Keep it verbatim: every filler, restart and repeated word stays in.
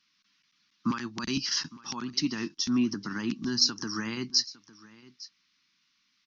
My wife pointed out to me the brightness of the red.